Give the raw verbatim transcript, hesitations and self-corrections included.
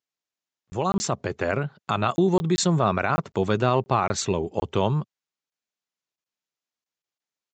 Volám sa Peter a na úvod by som vám rád povedal pár slov o tom,